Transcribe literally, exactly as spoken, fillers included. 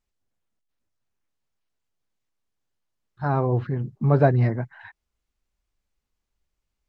हाँ वो फिर मजा नहीं आएगा.